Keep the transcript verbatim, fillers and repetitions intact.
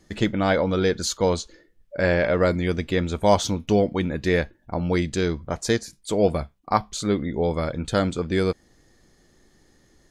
to keep an eye on the latest scores uh, around the other games. If Arsenal don't win today and we do, that's it. It's over. Absolutely over in terms of the other.